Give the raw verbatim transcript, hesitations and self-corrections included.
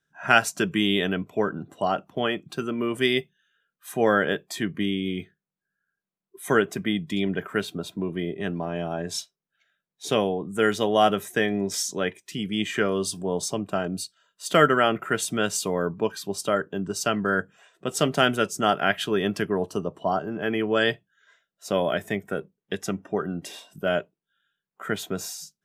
has to be an important plot point to the movie for it to be for it to be deemed a Christmas movie in my eyes. So there's a lot of things like T V shows will sometimes start around Christmas or books will start in December, but sometimes that's not actually integral to the plot in any way. So I think that it's important that Christmas